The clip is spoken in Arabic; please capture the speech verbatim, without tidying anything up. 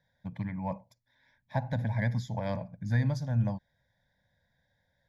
طول الوقت، حتى في الحاجات الصغيرة زي مثلا لو